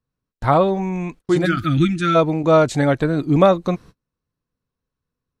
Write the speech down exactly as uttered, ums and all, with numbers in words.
다음 후임자, 진행, 어, 후임자분과 진행할 때는 음악은